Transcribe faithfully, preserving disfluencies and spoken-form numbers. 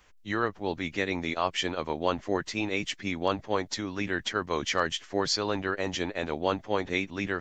Europe will be getting the option of a one hundred fourteen horsepower one point two liter turbocharged four-cylinder engine and a one point eight liter